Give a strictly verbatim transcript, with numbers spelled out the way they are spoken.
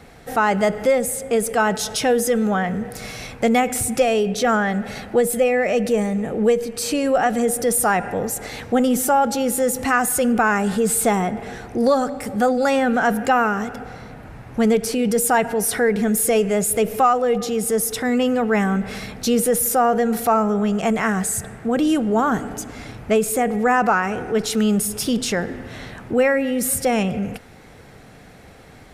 that this is God's chosen one. The next day, John was there again with two of his disciples. When he saw Jesus passing by, he said, "Look, the Lamb of God." When the two disciples heard him say this, they followed Jesus. Turning around, Jesus saw them following and asked, "What do you want?" They said, "Rabbi," which means teacher, "where are you staying?"